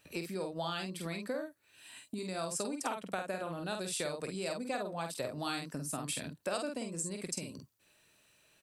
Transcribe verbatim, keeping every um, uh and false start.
if you're a wine drinker. You know, so we talked about that on another show. But, yeah, we got to watch that wine consumption. The other thing is nicotine.